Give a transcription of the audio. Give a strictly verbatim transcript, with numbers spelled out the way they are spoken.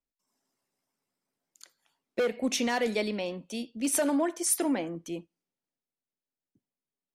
Per cucinare gli alimenti vi sono molti strumenti.